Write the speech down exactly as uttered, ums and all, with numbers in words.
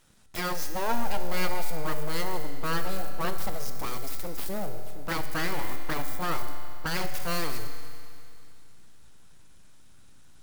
As though it matters when the body, once it is dead, is consumed by fire, by flood, by time.